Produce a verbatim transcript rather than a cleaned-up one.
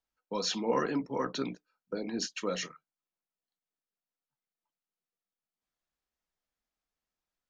was more important than his treasure.